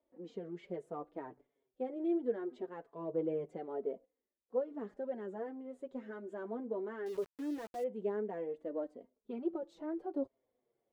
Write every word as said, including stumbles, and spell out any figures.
میشه روش حساب کرد. یعنی نمیدونم چقدر قابل اعتماده. گاهی وقتا به نظرم میرسه که همزمان با من با چند نفر دیگه هم در ارتباطه. یعنی با چند تا دختر